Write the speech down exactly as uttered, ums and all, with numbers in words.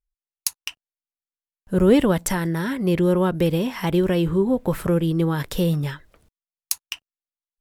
Rũĩ rwa Tana nĩruo rwa mbere harĩ ũraihu gũkũ bũrũri-inĩ wa Kenya.